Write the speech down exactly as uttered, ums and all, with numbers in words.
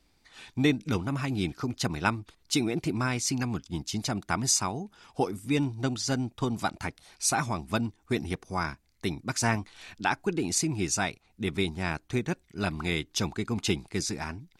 Nên đầu năm hai nghìn không trăm mười lăm, chị Nguyễn Thị Mai sinh năm một nghìn chín trăm tám mươi sáu, hội viên nông dân thôn Vạn Thạch, xã Hoàng Vân, huyện Hiệp Hòa, tỉnh Bắc Giang, đã quyết định xin nghỉ dạy để về nhà thuê đất làm nghề trồng cây công trình, cây dự án.